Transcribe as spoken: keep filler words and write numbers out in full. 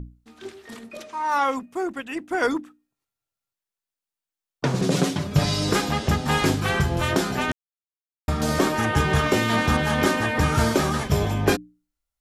Oh, poopity poop.